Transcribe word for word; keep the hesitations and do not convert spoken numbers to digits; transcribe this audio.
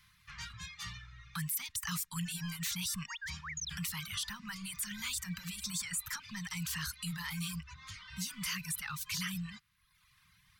Und selbst auf unebenen Flächen. Und weil der Staubmagnet so leicht und beweglich ist, kommt man einfach überall hin. Jeden Tag ist er auf kleinen